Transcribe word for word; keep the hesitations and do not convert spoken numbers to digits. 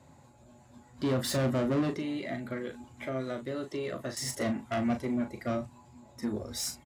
The observability and controllability of a system are mathematical tools.